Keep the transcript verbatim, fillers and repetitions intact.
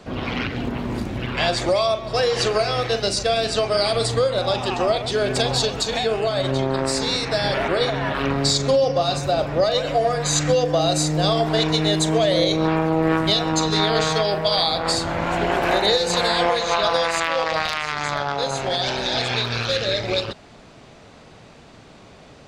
As Rob plays around in the skies over Abbotsford, I'd like to direct your attention to your right. You can see that great school bus, that bright orange school bus, now making its way into the air show box. It is an average yellow school bus, except this one has been fitted with